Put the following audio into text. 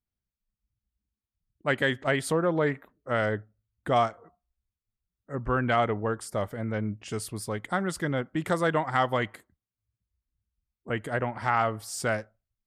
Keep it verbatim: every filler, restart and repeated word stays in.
like I, I sort of like uh got burned out of work stuff, and then just was like, I'm just gonna, because I don't have like like I don't have set